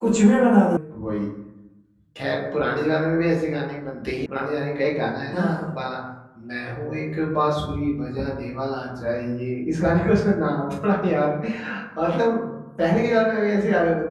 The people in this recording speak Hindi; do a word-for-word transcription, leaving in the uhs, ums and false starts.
कुछ भी बना दे वही। खैर पुराने गाने में भी ऐसे गाने बनते ही। पुराने गाने का एक गाना है ना वाला, मैं हूँ एक बांसुरी बजाने वाला चाहिए, इस गाने को सुनना थोड़ा यार, मतलब पहले के गाने में ऐसे गाने